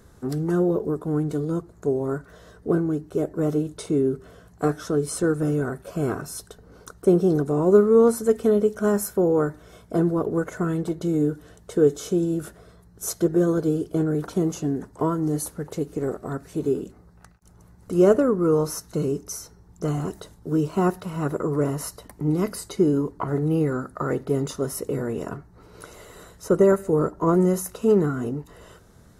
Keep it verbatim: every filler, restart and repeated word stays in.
We know what we're going to look for when we get ready to actually survey our cast. Thinking of all the rules of the Kennedy Class four and what we're trying to do to achieve stability and retention on this particular R P D. The other rule states that we have to have a rest next to or near our edentulous area. So therefore, on this canine,